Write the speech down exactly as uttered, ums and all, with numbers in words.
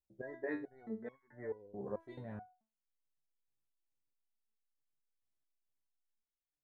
زي بدري وجافي ورافينيا.